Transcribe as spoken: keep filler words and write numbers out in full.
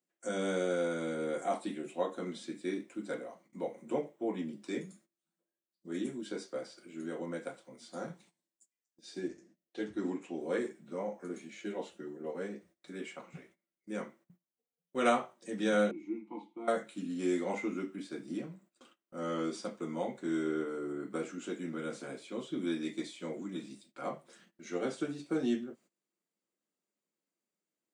euh, article trois comme c'était tout à l'heure. Bon, donc pour limiter, vous voyez où ça se passe. Je vais remettre à trente-cinq. C'est tel que vous le trouverez dans le fichier lorsque vous l'aurez téléchargé. Bien. Voilà. Eh bien, je ne pense pas qu'il y ait grand-chose de plus à dire. Euh, simplement que bah, je vous souhaite une bonne installation. Si vous avez des questions, vous n'hésitez pas. Je reste disponible.